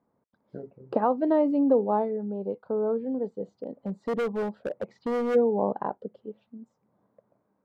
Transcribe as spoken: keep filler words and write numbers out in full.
Galvanizing the wire made it corrosion resistant and suitable for exterior wall applications.